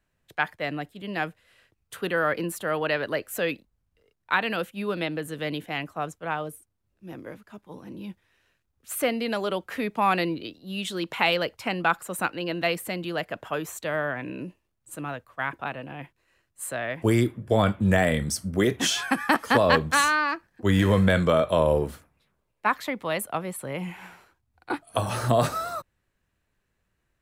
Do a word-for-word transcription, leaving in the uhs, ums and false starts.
back then. Like, you didn't have Twitter or Insta or whatever. Like, so I don't know if you were members of any fan clubs, but I was a member of a couple, and you send in a little coupon and usually pay like ten bucks or something, and they send you like a poster and some other crap. I don't know. So we want names. Which clubs were you a member of? Backstreet Boys, obviously. Oh.